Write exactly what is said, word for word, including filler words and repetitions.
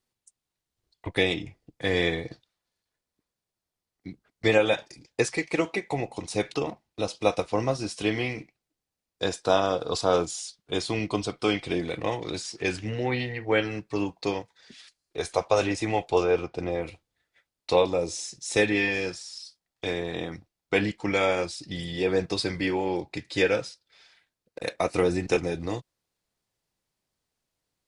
Ok. eh, Mira, la- es que creo que como concepto, las plataformas de streaming está, o sea, es, es un concepto increíble, ¿no? Es, es muy buen producto. Está padrísimo poder tener todas las series, eh, películas y eventos en vivo que quieras eh, a través de internet, ¿no?